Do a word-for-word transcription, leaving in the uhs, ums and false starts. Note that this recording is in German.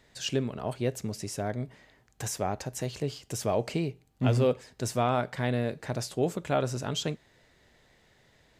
so schlimm. Und auch jetzt muss ich sagen, das war tatsächlich, das war okay. Mhm. Also das war keine Katastrophe, klar, das ist anstrengend.